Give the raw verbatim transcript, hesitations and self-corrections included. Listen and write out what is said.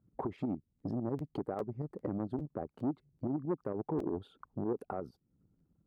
खुशी زِ نوِ کِتابہٕ ہٮ۪تھ ایمیزون پیکیج ییٚمیُک مےٚ توقع اوس ووت آز